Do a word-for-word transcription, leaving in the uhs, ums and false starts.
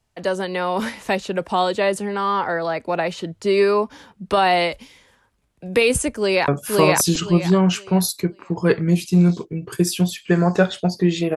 doesn't know if I should apologize or not, or like what I should do, but basically, enfin, actually, si je reviens, je pense que pour m'éviter une, une pression supplémentaire, je pense que j'irai